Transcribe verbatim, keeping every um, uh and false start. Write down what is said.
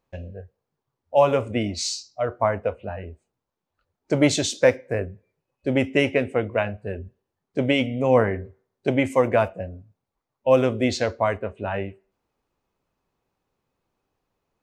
And all of these are part of life. To be suspected, to be taken for granted, to be ignored, to be forgotten. All of these are part of life.